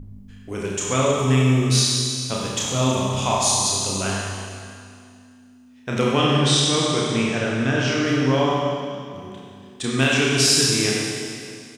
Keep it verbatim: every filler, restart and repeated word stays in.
were the twelve names of the twelve apostles of the Lamb. And the one who spoke with me had a measuring rod to measure the city and